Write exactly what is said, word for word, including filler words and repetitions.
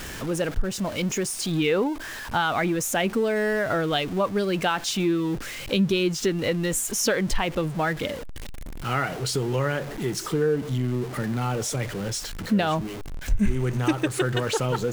Was it a personal interest to you? Uh, are you a cycler, or like what really got you engaged in, in this certain type of market? All right. So Laura, it's clear you are not a cyclist. Because no. We, we would not refer to ourselves as